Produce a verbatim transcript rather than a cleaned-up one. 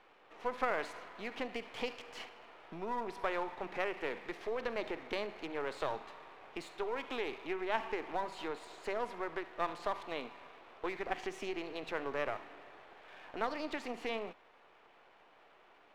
For first, you can detect moves by your competitor before they make a dent in your result. Historically, you reacted once your sales were um, softening, or you could actually see it in internal data. Another interesting thing